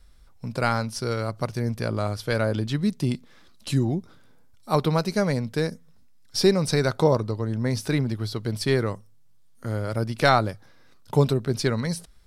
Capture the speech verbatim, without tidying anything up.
un trans appartenente alla sfera L G B T Q, automaticamente, se non sei d'accordo con il mainstream di questo pensiero eh, radicale contro il pensiero mainstream,